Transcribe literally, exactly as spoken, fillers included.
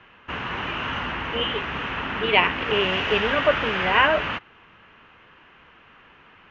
Y mira, eh, en una oportunidad